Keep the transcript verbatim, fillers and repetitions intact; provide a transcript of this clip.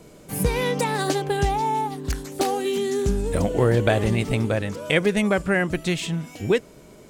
Send down a prayer for you. Don't worry about anything but in everything by prayer and petition with